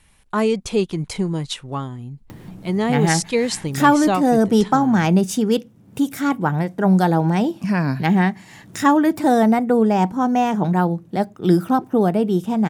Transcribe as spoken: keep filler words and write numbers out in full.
I had taken too much wine, and I was scarcely myself. เขาหรือเธอมีเป้าหมายในชีวิตที่คาดหวังตรงกับเราไหมนะคะเขาหรือเธอนั้นดูแลพ่อแม่ของเราแล้วหรือครอบครัวได้ดีแค่ไหน